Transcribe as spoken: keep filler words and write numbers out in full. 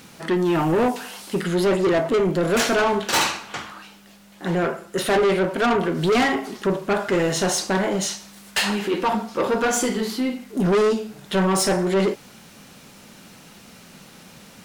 Tenu en haut, puis que vous aviez la peine de reprendre. Alors, il fallait reprendre bien pour pas que ça se paraisse. Il ne fallait pas repasser dessus? Oui, vraiment savourer.